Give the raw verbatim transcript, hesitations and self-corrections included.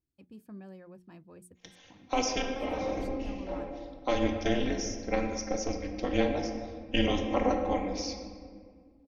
Might be familiar with my voice at this point. Hacia el norte hay hoteles, grandes casas victorianas y los barracones.